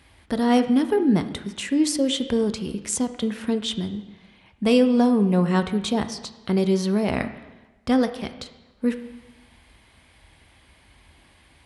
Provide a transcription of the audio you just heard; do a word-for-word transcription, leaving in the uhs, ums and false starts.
But I have never met with true sociability except in Frenchmen. They alone know how to jest, and it is rare, delicate,